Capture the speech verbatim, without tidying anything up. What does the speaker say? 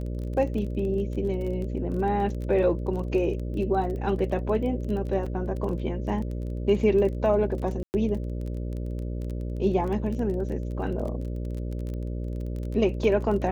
pues difíciles y demás, pero como que igual, aunque te apoyen, no te da tanta confianza decirle todo lo que pasa en tu vida. Y ya mejores amigos es cuando le quiero contar